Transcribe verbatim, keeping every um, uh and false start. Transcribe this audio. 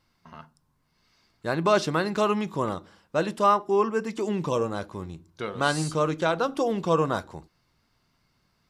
آها. یعنی باشه من این کارو میکنم ولی تو هم قول بده که اون کارو نکنی. درست. من این کارو کردم تو اون کارو نکن.